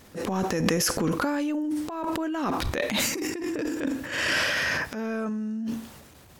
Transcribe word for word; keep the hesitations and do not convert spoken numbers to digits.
poate descurca e un papă lapte.